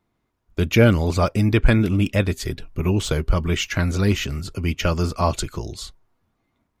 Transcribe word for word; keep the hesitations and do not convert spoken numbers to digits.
The journals are independently edited but also publish translations of each other's articles.